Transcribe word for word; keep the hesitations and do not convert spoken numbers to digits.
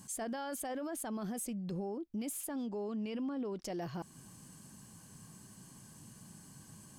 ಸದಾ ಸರ್ವಸಮಃ ಸಿದ್ಧೋ ನಿಸ್ಸಂಗೋ ನಿರ್ಮಲೋಚಲಃ.